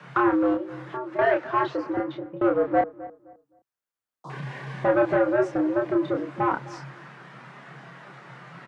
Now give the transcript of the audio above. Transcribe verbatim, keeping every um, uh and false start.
Army, very cautious mention here with that. And let them listen, look into the thoughts.